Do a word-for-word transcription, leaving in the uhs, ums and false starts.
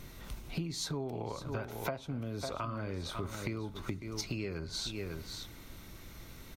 He saw, he saw that Fatima's eyes were filled with tears. tears.